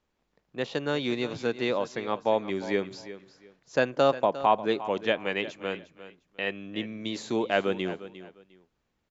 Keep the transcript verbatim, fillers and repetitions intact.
National University of Singapore Museums, Centre for Public Project Management, and Nemesu Avenue.